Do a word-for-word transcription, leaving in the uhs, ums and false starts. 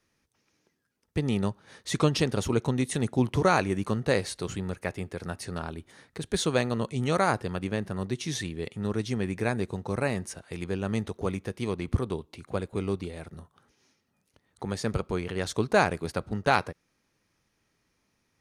Pennino si concentra sulle condizioni culturali e di contesto sui mercati internazionali, che spesso vengono ignorate ma diventano decisive in un regime di grande concorrenza e livellamento qualitativo dei prodotti quale quello odierno. Come sempre puoi riascoltare questa puntata